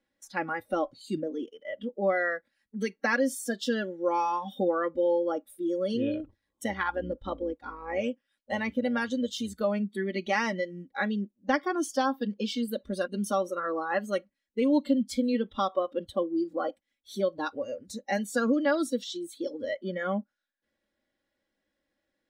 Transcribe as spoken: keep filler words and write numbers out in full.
time I felt humiliated, or like that is such a raw, horrible like feeling yeah. to have in the public eye. And I can imagine that she's going through it again. And I mean, that kind of stuff and issues that present themselves in our lives, like they will continue to pop up until we've like healed that wound. And so who knows if she's healed it, you know?